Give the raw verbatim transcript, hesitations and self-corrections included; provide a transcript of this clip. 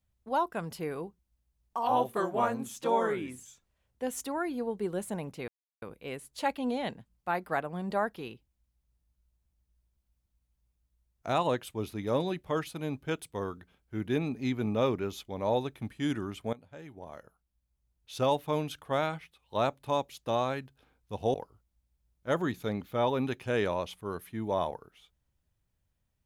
Welcome to All for One Stories. The story you will be listening to is Checking In by Gretelyn Darkey. Alex was the only person in Pittsburgh who didn't even notice when all the computers went haywire. Cell phones crashed, laptops died, the whole. Everything fell into chaos for a few hours.